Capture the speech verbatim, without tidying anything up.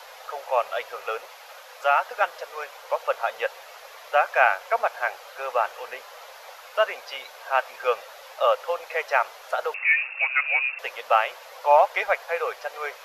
không còn ảnh hưởng lớn. Giá thức ăn chăn nuôi có phần hạ nhiệt, giá cả các mặt hàng cơ bản ổn định. Gia đình chị Hà Thị Hường ở thôn Khe Tràm, xã Đông, tỉnh Yên Bái có kế hoạch thay đổi chăn nuôi